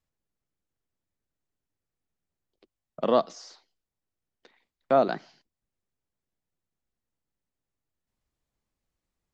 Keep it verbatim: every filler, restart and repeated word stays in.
الرأس. فعلا.